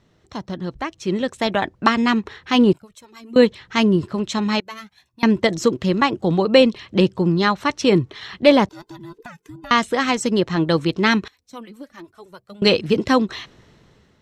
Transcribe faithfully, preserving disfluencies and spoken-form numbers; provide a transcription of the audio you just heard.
Thỏa thuận hợp tác chiến lược giai đoạn ba năm hai nghìn không trăm hai mươi đến hai nghìn không trăm hai mươi ba nhằm tận dụng thế mạnh của mỗi bên để cùng nhau phát triển. Đây là thỏa thuận hợp tác thứ ba giữa hai doanh nghiệp hàng đầu Việt Nam trong lĩnh vực hàng không và công nghệ viễn thông.